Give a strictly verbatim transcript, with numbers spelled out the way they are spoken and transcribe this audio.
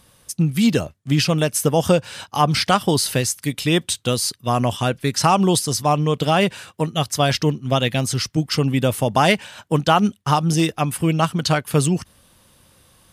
wieder, wie schon letzte Woche, am Stachus festgeklebt. Das war noch halbwegs harmlos, das waren nur drei und nach zwei Stunden war der ganze Spuk schon wieder vorbei. Und dann haben sie am frühen Nachmittag versucht,